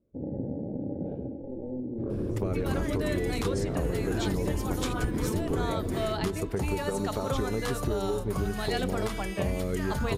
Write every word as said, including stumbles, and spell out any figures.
வரும்போது நான் யோசிச்சுட்டு இருந்தேன். நான் ஆக்சுவலி த்ரீ இயர்ஸ்க்கு அப்புறம் வந்து மலையாள படம் பண்ணுறேன். அப்போ